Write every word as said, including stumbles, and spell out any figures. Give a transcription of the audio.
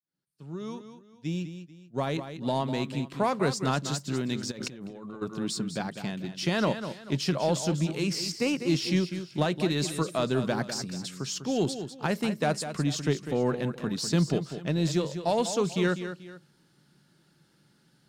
through the right lawmaking progress, not just through an executive order or through some backhanded channel. It should also be a state issue like it is for other vaccines for schools. I think that's pretty straightforward and pretty simple. And as you'll also hear,